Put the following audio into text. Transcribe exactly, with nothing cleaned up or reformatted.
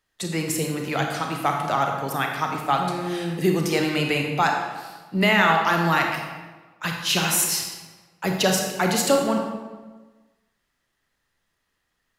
to being seen with you. I can't be fucked with articles and I can't be fucked mm. with people DMing me being, but now I'm like, I just, I just, I just don't want,